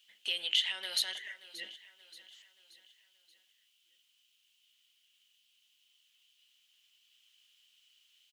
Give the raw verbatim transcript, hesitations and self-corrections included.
点你吃，还有那个酸菜鱼。